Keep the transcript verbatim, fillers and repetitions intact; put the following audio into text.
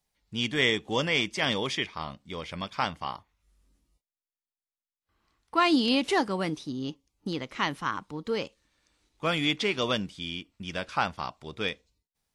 你对国内酱油市场有什么看法？关于这个问题，你的看法不对。关于这个问题，你的看法不对。